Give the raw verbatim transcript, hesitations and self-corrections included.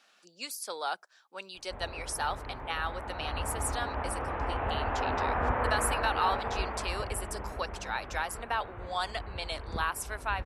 used to look when you did them yourself, and now with the Mani system is a complete game changer. The best thing about Olive and June too is it's a quick dry. Dries in about one minute, lasts for five